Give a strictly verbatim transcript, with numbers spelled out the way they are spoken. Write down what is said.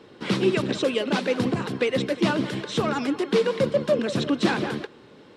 Y yo que soy el rapper, un rapper especial, solamente pido que te pongas a escuchar.